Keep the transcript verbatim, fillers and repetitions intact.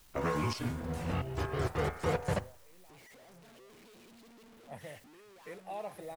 ايه القرف اللي